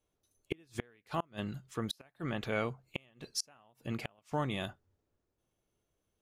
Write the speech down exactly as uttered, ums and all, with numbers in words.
It is very common from Sacramento and south in California.